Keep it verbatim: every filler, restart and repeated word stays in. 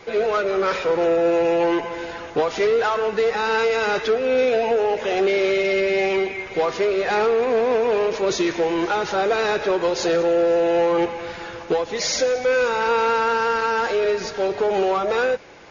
والمحروم وفي الأرض آيات للموقنين وفي أنفسكم أفلا تبصرون وفي السماء رزقكم وما